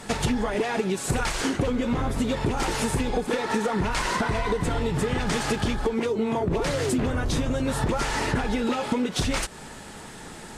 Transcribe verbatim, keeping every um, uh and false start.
You right out of your socks. From your moms to your pops, the simple fact is I'm hot. I had to turn it down just to keep from melting my wife. See when I chill in the spot, I get love from the chicks.